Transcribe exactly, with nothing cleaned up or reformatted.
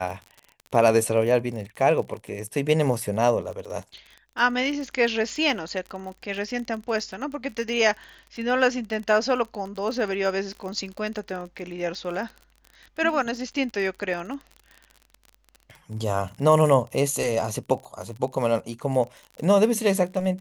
para desarrollar bien el cargo, porque estoy bien emocionado, la verdad. Ah, me dices que es recién, o sea, como que recién te han puesto, ¿no? Porque te diría, si no lo has intentado solo con doce, a ver, yo a veces con cincuenta tengo que lidiar sola. Pero bueno, es distinto, yo creo, ¿no? Ya, no, no, no, es eh, hace poco, hace poco me lo, y como, no, debe ser exactamente